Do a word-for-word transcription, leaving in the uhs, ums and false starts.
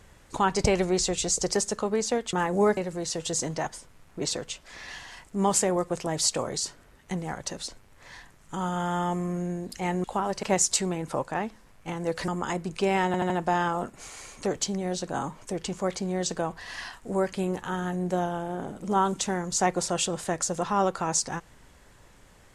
Quantitative research is statistical research. My work in research is in-depth research. Mostly I work with life stories and narratives. Um, and qualitative has two main foci. And there, um, I began about thirteen years ago, thirteen, fourteen years ago, working on the long-term psychosocial effects of the Holocaust.